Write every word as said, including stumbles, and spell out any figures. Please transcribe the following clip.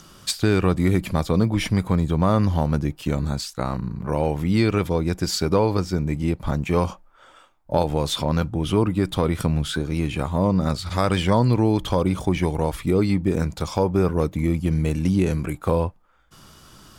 رادیو حکمتانه گوش میکنید و من حامد کیان هستم، راوی روایت صدا و زندگی پنجاه آوازخوان بزرگ تاریخ موسیقی جهان از هر ژانر و تاریخ و جغرافیایی به انتخاب رادیوی ملی امریکا